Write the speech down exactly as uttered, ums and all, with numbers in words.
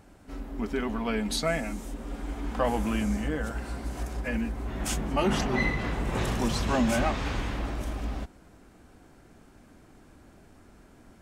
with the overlay in sand, probably in the air, and it mostly was thrown out.